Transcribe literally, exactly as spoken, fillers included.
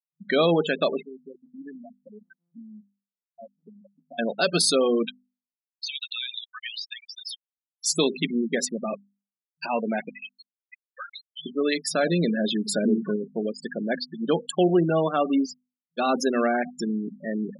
Go, which I thought was really good. Final episode. Still keeping you guessing about how the machinations work. Which is really exciting and has you excited for, for what's to come next. But you don't totally know how these gods interact and, and,